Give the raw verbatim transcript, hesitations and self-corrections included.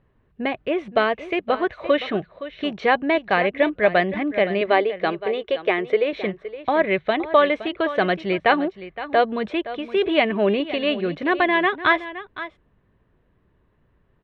मैं इस बात से बहुत खुश हूँ कि जब मैं कार्यक्रम प्रबंधन करने वाली कंपनी के कैंसिलेशन और रिफंड पॉलिसी को समझ लेता हूँ, तब मुझे किसी भी अनहोनी के लिए योजना बनाना आसान